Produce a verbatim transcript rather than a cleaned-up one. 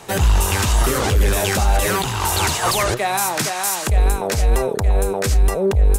Look at that body. I work out.